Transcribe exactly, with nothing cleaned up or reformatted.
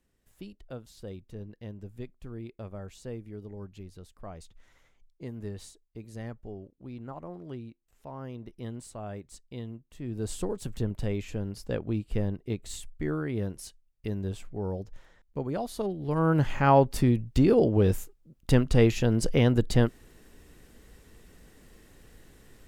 defeat of Satan and the victory of our Savior, the Lord Jesus Christ. In this example, we not only find insights into the sorts of temptations that we can experience in this world, but we also learn how to deal with temptations and the temp